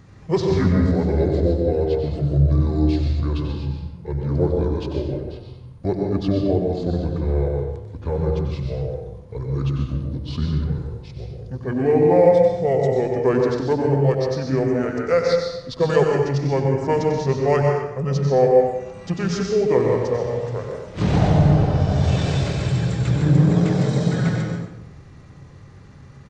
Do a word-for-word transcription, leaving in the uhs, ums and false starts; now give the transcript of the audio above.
Let's keep moving on to other robots with the Mondeos, Fiestas, and the Electors colors. But it's all about the fun of the car. The car makes me smile, and it makes people that see me smile. Okay, well, our last part of our debate as to whether or not Mike's T V R V eight S is coming up in just a moment. First, he said Mike and his car to do some more donuts out on track.